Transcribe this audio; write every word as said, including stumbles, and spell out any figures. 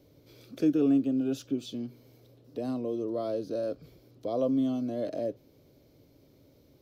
Click the link in the description. Download the Rise app. Follow me on there at